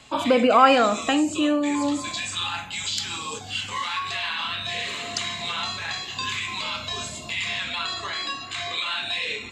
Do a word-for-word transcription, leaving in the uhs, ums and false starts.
Baby oil, thank you.